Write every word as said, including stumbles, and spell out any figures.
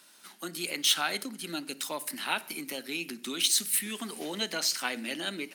und die Entscheidung, die man getroffen hat, in der Regel durchzuführen, ohne dass drei Männer mit